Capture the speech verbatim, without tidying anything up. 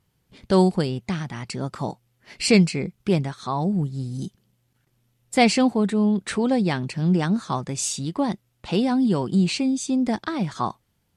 都会大打折扣，甚至变得毫无意义。在生活中，除了养成良好的习惯，培养有益身心的爱好，